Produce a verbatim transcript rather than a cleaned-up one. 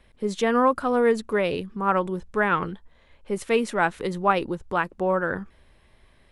His general color is gray, mottled with brown. His face ruff is white with black border.